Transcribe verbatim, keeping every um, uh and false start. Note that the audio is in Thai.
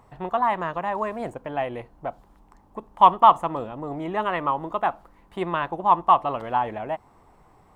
มึงก็ไลน์มาก็ได้เว้ยไม่เห็นจะเป็นไรเลยแบบกูพร้อมตอบเสมอมึงมีเรื่องอะไรเมามึงก็แบบพิมพ์มากูก็พร้อมตอบตลอดเวลาอยู่แล้วแหละ